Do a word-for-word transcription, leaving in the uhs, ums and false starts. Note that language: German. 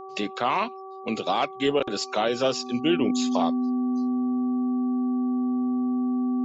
Bibliothekar und Ratgeber des Kaisers in Bildungsfragen.